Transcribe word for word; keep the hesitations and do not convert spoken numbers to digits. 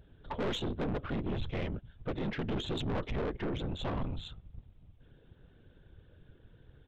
courses than the previous game, but introduces more characters and songs.